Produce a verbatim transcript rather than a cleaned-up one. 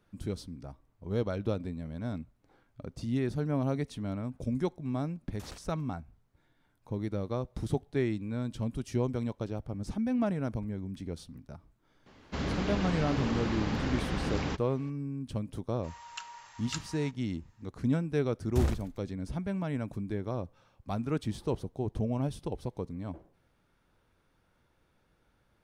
두였습니다. 왜 말도 안 되냐면은 어, 뒤에 설명을 하겠지만은 공격군만 백십삼만, 거기다가 부속대에 있는 전투 지원 병력까지 합하면 삼백만이라는 병력이 움직였습니다. 삼백만이라는 병력이 움직일 수 있었던 전투가 이십 세기, 그러니까 근현대가 들어오기 전까지는 삼백만이라는 군대가 만들어질 수도 없었고 동원할 수도 없었거든요.